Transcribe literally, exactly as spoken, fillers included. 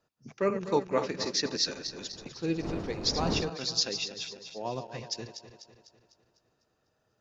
A program called Graphics Exhibitor was included for creating slideshow presentations for Koala Painter.